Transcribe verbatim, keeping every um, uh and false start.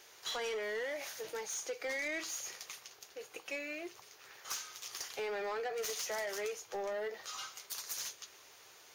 planner with my stickers. My stickers. And my mom got me this dry erase board.